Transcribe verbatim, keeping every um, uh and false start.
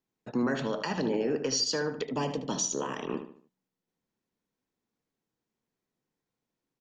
Myrtle Avenue is served by the bus line.